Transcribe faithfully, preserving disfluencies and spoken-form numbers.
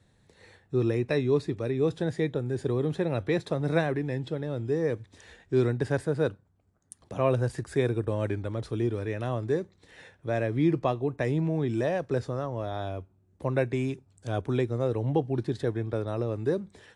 இவர் லைட்டாக யோசிப்பார். யோசிச்சோன்னே சேட்டு வந்து சரி ஒரு நிமிஷம் நான் பேஸ்ட் வந்துடுறேன் அப்படின்னு நினச்சோடனே வந்து இவர் வந்துட்டு சார் சார் சார் பரவாயில்ல சார் சிக்ஸே இருக்கட்டும் அப்படின்ற மாதிரி சொல்லிடுவார். ஏன்னா வந்து வேறு வீடு பார்க்கவும் டைமும் இல்லை, ப்ளஸ் வந்து அவங்க பொண்டாட்டி பிள்ளைக்கு வந்து அது ரொம்ப பிடிச்சிருச்சு அப்படின்றதுனால வந்து